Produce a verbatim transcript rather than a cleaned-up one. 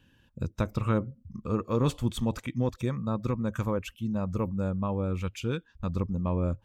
tak trochę roztłuc młotkiem na drobne kawałeczki, na drobne, małe rzeczy, na drobne, małe